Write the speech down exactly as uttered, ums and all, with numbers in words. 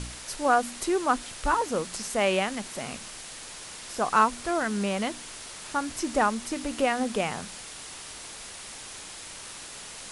'Twas too much puzzled to say anything. So after a minute Humpty Dumpty began again.